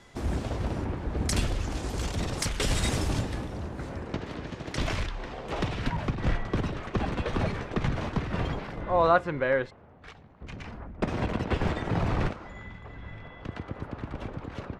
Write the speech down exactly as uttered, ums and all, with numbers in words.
Oh, that's embarrassing.